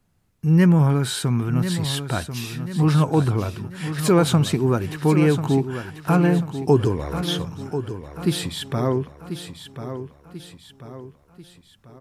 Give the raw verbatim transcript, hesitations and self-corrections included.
Nemohla som v noci spať, možno od hladu. Chcela som si uvariť polievku, ale odolala som. Ty si spal, ty si spal, ty si spal, ty si spal.